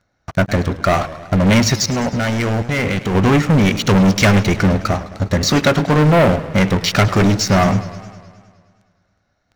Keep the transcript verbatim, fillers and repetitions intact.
だったりとか、あの、面接の内容で、えっと、どういうふうに人を見極めていくのか、だったり、そういったところの、えっと、企画立案、